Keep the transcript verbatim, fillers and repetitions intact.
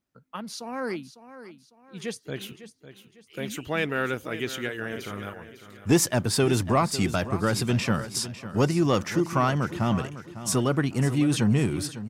I'm sorry. I'm sorry. You just, thanks, you just, thanks, you just, thanks for playing, Meredith. I guess you got your answer on that one. This episode is brought to you by Progressive Insurance. Whether you love true crime or comedy, celebrity interviews or news,